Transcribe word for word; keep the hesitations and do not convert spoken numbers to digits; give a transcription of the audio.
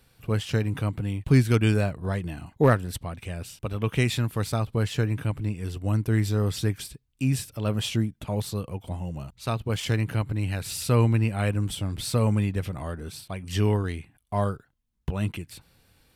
Southwest Trading Company, please go do that right now or after this podcast. But the location for Southwest Trading Company is one three zero six East eleventh Street, Tulsa, Oklahoma. Southwest Trading Company has so many items from so many different artists, like jewelry, art, blankets,